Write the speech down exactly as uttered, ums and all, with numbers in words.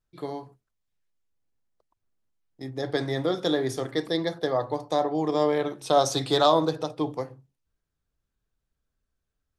Y dependiendo del televisor que tengas, te va a costar burda ver, o sea, siquiera dónde estás tú, pues.